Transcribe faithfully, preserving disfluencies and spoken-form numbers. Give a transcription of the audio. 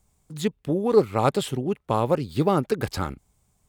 زِ پوٗرٕ راتس روٗد پاور یوان تہٕ گژھان۔